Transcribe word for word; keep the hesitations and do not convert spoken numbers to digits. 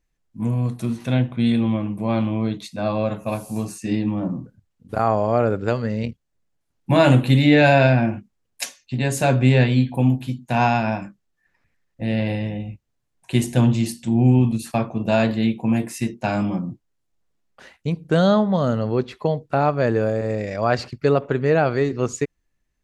Ô, tudo tranquilo, mano. Boa noite. Da hora falar com você, mano. Da hora também. Mano, queria queria saber aí como que tá é, questão de estudos, faculdade aí, como é que você tá, mano? Então, mano, vou te contar, velho. É, eu acho que pela primeira vez você